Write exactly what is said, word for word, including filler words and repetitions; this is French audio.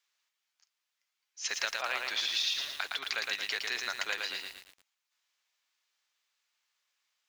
Cet appareil de succion a toute la délicatesse d'un clavier.